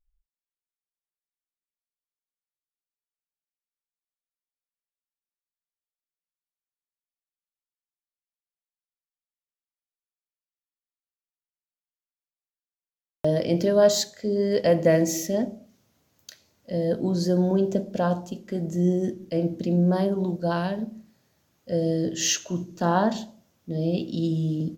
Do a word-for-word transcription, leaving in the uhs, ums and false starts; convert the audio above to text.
Então eu acho que a dança uh, usa muita prática de, em primeiro lugar, uh, escutar, não é? e,